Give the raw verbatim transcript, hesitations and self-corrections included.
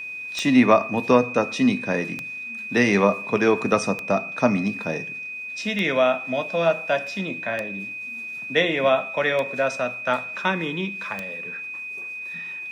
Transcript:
地理は元あった地に帰り、霊はこれをくださった神に帰る。地理は元あった地に帰り、霊はこれをくださった神に帰る。